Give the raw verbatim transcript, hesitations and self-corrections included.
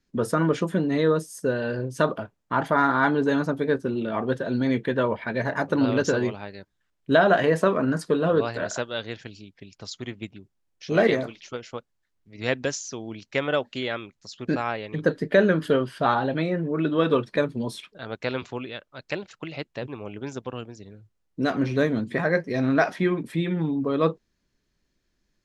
بس انا بشوف ان هي بس آه، سابقه، عارفه عامل زي مثلا فكره العربيات الالماني وكده وحاجات، حتى لا ولا الموديلات سابقة القديمه. ولا حاجة. لا لا، هي سابقه، الناس كلها بت. والله ما سابقة غير في ال- في التصوير الفيديو. لا شوية كده يا، بتقول شوية شوية فيديوهات بس، والكاميرا اوكي يا عم، التصوير بتاعها يعني. انت بتتكلم في, في عالميا وورلد وايد ولا بتتكلم في مصر؟ انا بتكلم في يعني بتكلم في كل حتة يا ابني، ما هو اللي بينزل بره اللي بينزل هنا. لا مش دايما، في حاجات يعني، لا في في موبايلات